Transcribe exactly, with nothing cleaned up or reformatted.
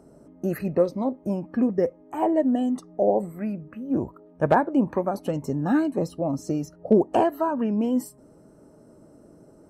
if he does not include the element of rebuke. The Bible in Proverbs twenty-nine verse one says, whoever remains